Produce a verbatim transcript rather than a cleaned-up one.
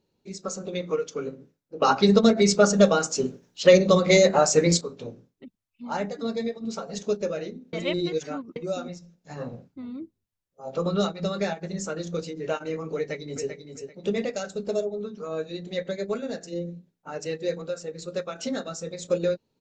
তিরিশ পার্সেন্ট তুমি খরচ করলে, বাকি যে তোমার বিশ পার্সেন্ট বাঁচছে সেটা কিন্তু তোমাকে সেভিংস করতে হবে। আর এটা তোমাকে আমি বন্ধু সাজেস্ট করতে পারি, ভিডিও আমি হ্যাঁ তো বন্ধু আমি তোমাকে আরেকটা জিনিস সাজেস্ট করছি যেটা আমি এখন করে থাকি নিজে থাকি নিজে তুমি একটা কাজ করতে পারো বন্ধু। যদি তুমি একটু আগে বললে না যে যেহেতু এখন তো সেভিংস করতে পারছি না বা সেভিংস করলে